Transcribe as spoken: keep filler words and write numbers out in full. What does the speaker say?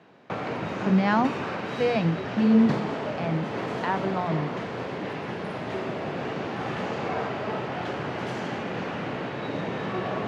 Cornell, Clear and Clean, and Avalon.